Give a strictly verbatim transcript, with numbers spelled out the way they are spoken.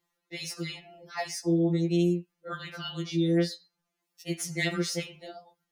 basically in high school, maybe early college years. It's never say no.